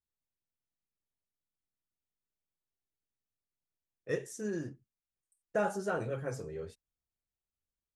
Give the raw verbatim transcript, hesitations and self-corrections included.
诶，是大致上你会看什么游戏？